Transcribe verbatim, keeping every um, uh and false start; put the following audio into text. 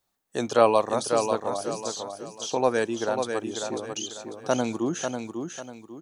Entre les races de cavalls sol haver-hi grans variacions, tant en gruix